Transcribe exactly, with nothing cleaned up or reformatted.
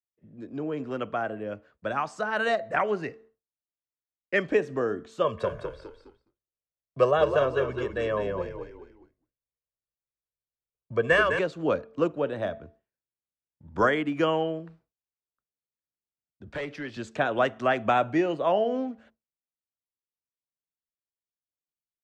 New England up out of there. But outside of that, that was it. In Pittsburgh, sometimes. But a lot of times they would get their own way. But now, guess what? Look what happened. Brady gone. The Patriots just kind of like, like by Bill's own